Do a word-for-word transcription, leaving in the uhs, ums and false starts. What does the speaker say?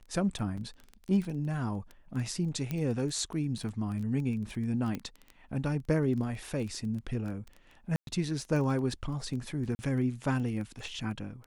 Sometimes, even now, I seem to hear those screams of mine ringing through the night, and I bury my face in the pillow, and it is as though I was passing through the very valley of the shadow.